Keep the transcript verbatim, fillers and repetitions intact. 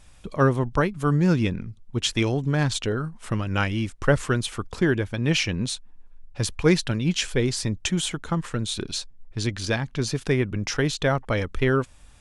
are of a bright vermilion, which the old master, from a naive preference for clear definitions, has placed on each face in two circumferences, as exact as if they had been traced out by a pair of